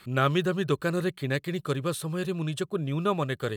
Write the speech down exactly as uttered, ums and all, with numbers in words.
ନାମୀଦାମୀ ଦୋକାନରେ କିଣାକିଣି କରିବା ସମୟରେ ମୁଁ ନିଜକୁ ନ୍ୟୁନ ମନେକରେ।